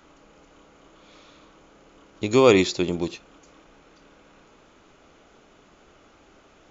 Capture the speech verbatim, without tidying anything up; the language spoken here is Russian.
и говори что нибудь